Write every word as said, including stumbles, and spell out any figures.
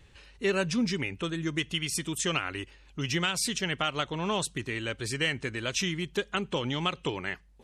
e raggiungimento degli obiettivi istituzionali. Luigi Massi ce ne parla con un ospite, il presidente della Civit, Antonio Martone.